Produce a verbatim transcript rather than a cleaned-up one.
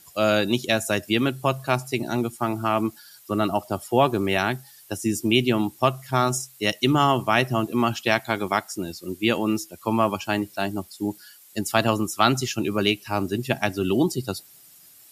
äh, nicht erst seit wir mit Podcasting angefangen haben, sondern auch davor gemerkt, dass dieses Medium Podcast ja immer weiter und immer stärker gewachsen ist und wir uns, da kommen wir wahrscheinlich gleich noch zu, in zwanzig zwanzig schon überlegt haben, sind wir, also lohnt sich das